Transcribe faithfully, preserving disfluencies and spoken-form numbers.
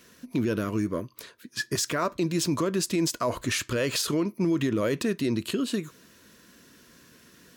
wir darüber. Es gab in diesem Gottesdienst auch Gesprächsrunden, wo die Leute, die in die Kirche